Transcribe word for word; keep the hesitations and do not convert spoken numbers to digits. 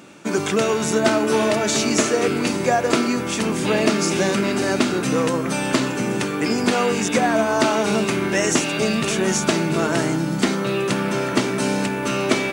The clothes that I wore, she said, we got a mutual friend standing at the door. And you know he's got our best interest in mind.